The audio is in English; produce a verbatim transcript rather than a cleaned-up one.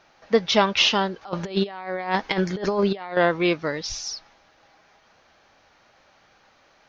the junction of the Yarra and Little Yarra rivers.